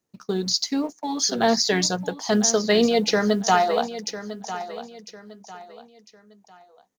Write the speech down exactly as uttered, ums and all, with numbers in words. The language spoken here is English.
includes two full semesters of the Pennsylvania German dialect.